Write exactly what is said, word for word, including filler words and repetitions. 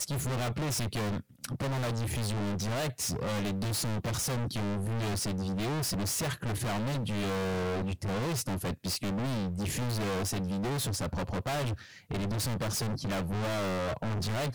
Ce qu'il faut rappeler, c'est que pendant la diffusion en direct, euh, les deux cents personnes qui ont vu euh, cette vidéo, c'est le cercle fermé du, euh, du terroriste en fait, puisque lui il diffuse euh, cette vidéo sur sa propre page et les deux cents personnes qui la voient euh, en direct